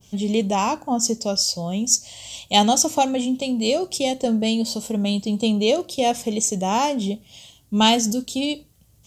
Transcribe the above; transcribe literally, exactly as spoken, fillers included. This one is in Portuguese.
de lidar com as situações, é a nossa forma de entender o que é também o sofrimento, entender o que é a felicidade, mais do que